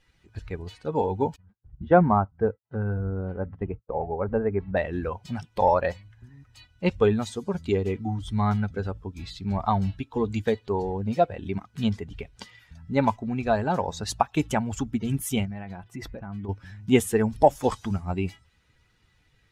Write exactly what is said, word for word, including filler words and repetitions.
perché costa poco. Giammat, eh, guardate che togo, guardate che bello, un attore. E poi il nostro portiere Guzman, preso a pochissimo, ha un piccolo difetto nei capelli, ma niente di che. Andiamo a comunicare la rosa e spacchettiamo subito insieme, ragazzi, sperando di essere un po' fortunati.